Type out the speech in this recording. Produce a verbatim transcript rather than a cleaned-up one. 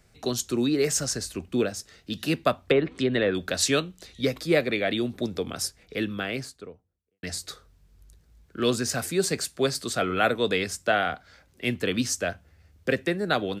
construir esas estructuras y qué papel tiene la educación. Y aquí agregaría un punto más, el maestro en esto. Los desafíos expuestos a lo largo de esta entrevista pretenden abonar